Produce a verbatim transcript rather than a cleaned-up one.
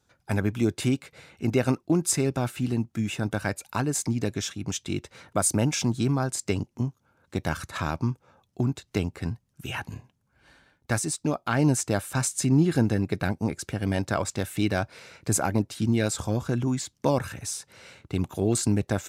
Einer Bibliothek, in deren unzählbar vielen Büchern bereits alles niedergeschrieben steht, was Menschen jemals denken, gedacht haben und denken werden. Das ist nur eines der faszinierenden Gedankenexperimente aus der Feder des Argentiniers Jorge Luis Borges, dem großen Metaphysiker